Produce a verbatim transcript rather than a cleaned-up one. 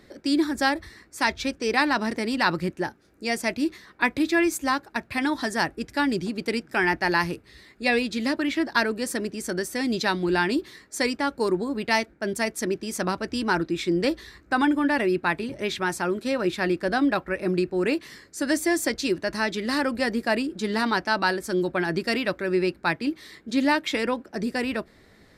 तीन हजार सातशे तेरा लाभार्थ्यांनी लाभ घेतला। यासाठी अठ्ठेचाळीस लाख अठ्ठ्याण्णव हजार इतका निधी वितरित करण्यात आला आहे। यावेळी जिल्हा परिषद आरोग्य समिती सदस्य निजाम मुलाणी, सरिता कोरबू, विटायत पंचायत समिती सभापती मारुती शिंदे, तमणगोंडा रवी पाटील, रेश्मा साळुंखे, वैशाली कदम, डॉक्टर एम डी पोरे, सदस्य सचिव तथा जिल्हा आरोग्य अधिकारी, जिल्हा माता बाल संगोपन अधिकारी डॉक्टर विवेक पाटील, जिल्हा क्षयरोग अधिकारी डॉ